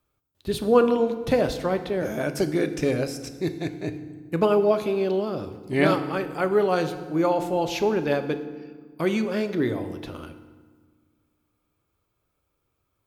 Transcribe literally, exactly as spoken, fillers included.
Just one little test right there. That's a good test. Am I walking in love? Yeah. Now, I, I realize we all fall short of that, but are you angry all the time?